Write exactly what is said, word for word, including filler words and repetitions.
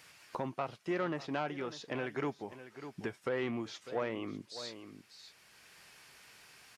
Compartieron escenarios en el grupo The Famous Flames.